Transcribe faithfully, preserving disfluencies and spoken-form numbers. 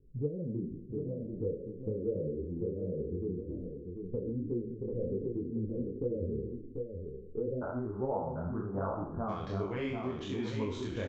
John Lee did not get the way he was out of the city, but he thinks the public is even fair. That is wrong, and we cannot be counted. The way which is most effective.